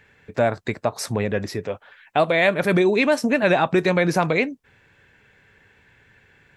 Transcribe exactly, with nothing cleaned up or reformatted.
Twitter, TikTok, semuanya ada di situ. L P M, F E B U I, Mas, mungkin ada update yang pengen disampaikan?